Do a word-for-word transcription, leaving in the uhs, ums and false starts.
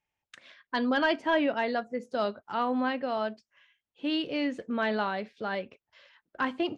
And when I tell you I love this dog, oh my God, he is my life. Like, I think